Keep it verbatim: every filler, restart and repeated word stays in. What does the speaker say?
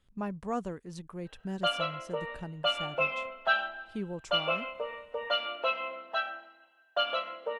"My brother is a great medicine," said the cunning savage. "He will try?"